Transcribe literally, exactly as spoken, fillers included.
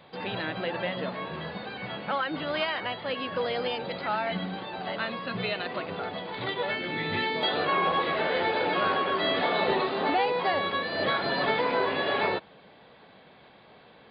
Christina, I play the banjo. Oh, I'm Julia, and I play ukulele and guitar. I'm Sophia, and I play guitar.